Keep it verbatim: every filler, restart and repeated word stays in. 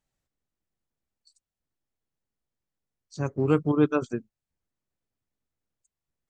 अच्छा, पूरे पूरे दस दिन?